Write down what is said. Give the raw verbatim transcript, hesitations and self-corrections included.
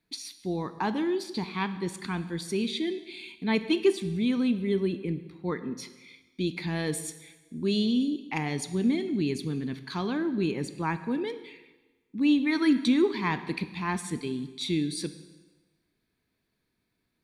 for others to have this conversation. And I think it's really, really important because we as women, we as women of color, we as Black women, we really do have the capacity to support